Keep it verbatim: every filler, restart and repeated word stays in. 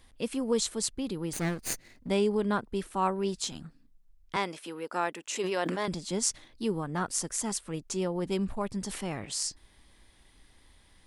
If you wish for speedy results, they will not be far-reaching. And if you regard the trivial advantages, you will not successfully deal with important affairs.